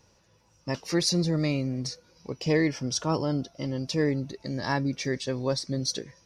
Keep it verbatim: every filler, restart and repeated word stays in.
Macpherson's remains were carried from Scotland and interred in the Abbey Church of Westminster.